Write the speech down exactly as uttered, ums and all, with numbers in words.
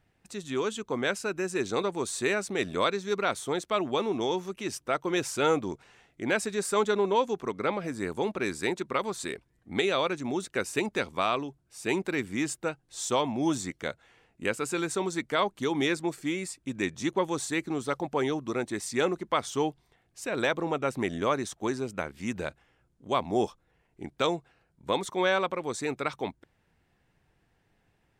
A partir de hoje começa desejando a você as melhores vibrações para o ano novo que está começando. E nessa edição de Ano Novo, o programa reservou um presente para você. Meia hora de música sem intervalo, sem entrevista, só música. E essa seleção musical que eu mesmo fiz e dedico a você que nos acompanhou durante esse ano que passou, celebra uma das melhores coisas da vida, o amor. Então, vamos com ela para você entrar com...